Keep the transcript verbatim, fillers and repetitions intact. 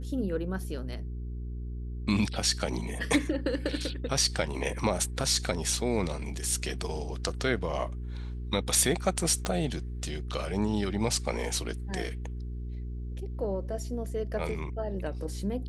日によりますよね。うん、確かにね。確かにね。まあ確かにそうなんですけど、例えば、やっぱ生活スタイルっていうか、あれによりますかね、それっはい。て。結構私の生活スタイルだと締め